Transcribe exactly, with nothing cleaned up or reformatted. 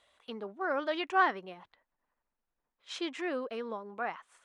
in the world are you driving at? She drew a long breath.